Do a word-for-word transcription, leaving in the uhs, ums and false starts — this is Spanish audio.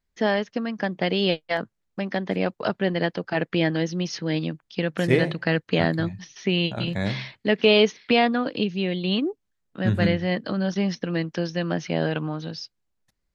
Sabes que me encantaría, me encantaría aprender a tocar piano, es mi sueño. Quiero aprender a Sí, tocar ok, piano. ok. Sí, lo que es piano y violín me Ujú. parecen unos instrumentos demasiado hermosos.